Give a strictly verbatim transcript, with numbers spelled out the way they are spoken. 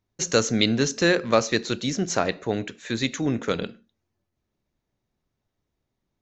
Das ist das Mindeste, was wir zu diesem Zeitpunkt für sie tun können.